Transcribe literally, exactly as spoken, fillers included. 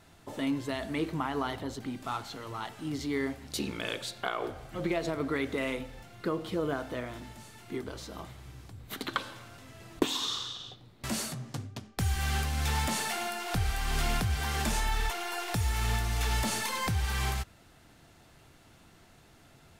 Things that make my life as a beatboxer a lot easier. T-Mex out. Hope you guys have a great day. Go kill it out there and be your best self.